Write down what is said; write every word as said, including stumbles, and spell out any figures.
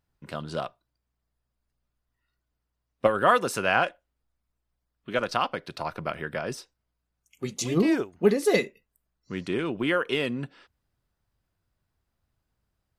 and comes up. But regardless of that, we got a topic to talk about here, guys. We do? We do. What is it? We do. We are in